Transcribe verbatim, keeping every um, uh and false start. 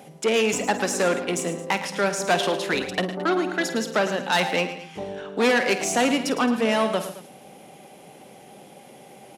Today's episode is an extra special treat, an early Christmas present, I think. We're excited to unveil the